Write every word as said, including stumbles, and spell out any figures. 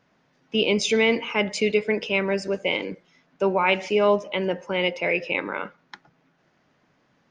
The instrument had two different cameras within: the wide-field and the planetary camera.